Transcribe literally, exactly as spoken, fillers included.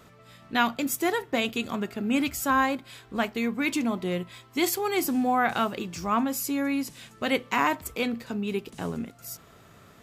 Now, instead of banking on the comedic side like the original did, this one is more of a drama series, but it adds in comedic elements.